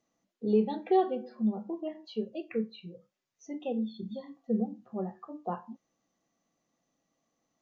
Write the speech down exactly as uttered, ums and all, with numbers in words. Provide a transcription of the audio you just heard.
Les vainqueurs des tournois Ouverture et Clôture se qualifient directement pour la Copa.